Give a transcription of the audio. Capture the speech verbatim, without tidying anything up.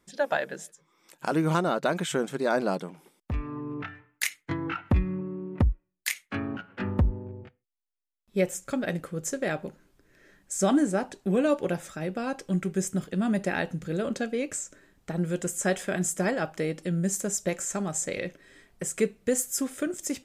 dass du dabei bist. Hallo Johanna, danke schön für die Einladung. Jetzt kommt eine kurze Werbung. Sonne satt, Urlaub oder Freibad und du bist noch immer mit der alten Brille unterwegs? Dann wird es Zeit für ein Style-Update im Mister Spex Summer Sale. Es gibt bis zu fünfzig